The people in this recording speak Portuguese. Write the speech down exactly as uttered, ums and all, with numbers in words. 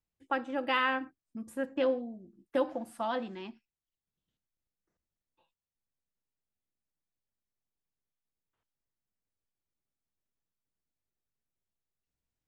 pode jogar, não precisa ter o teu console, né?